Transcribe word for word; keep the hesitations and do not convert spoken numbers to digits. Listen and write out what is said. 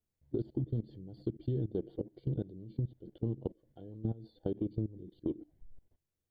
This becomes a mass appear in the absorption and emission spectrum of ionized hydrogen molecule.